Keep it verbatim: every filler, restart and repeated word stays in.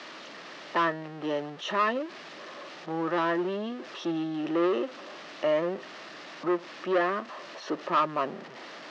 Tan Lian Chye, Murali Pillai and Rubiah Suparman.